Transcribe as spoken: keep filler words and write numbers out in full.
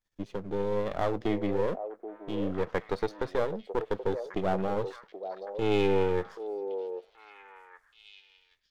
edición de audio y video y efectos especiales, porque pues digamos eh,